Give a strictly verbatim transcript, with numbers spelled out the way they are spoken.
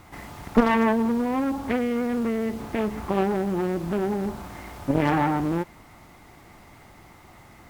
como celeste escudo,